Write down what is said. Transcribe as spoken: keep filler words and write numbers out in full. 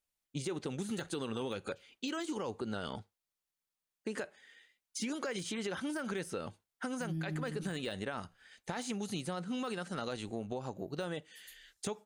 이제부터 무슨 작전으로 넘어갈 거야. 이런 식으로 하고 끝나요. 그러니까 지금까지 시리즈가 항상 그랬어요. 항상 깔끔하게 음. 끝나는 게 아니라 다시 무슨 이상한 흑막이 나타나가지고 뭐 하고 그다음에 적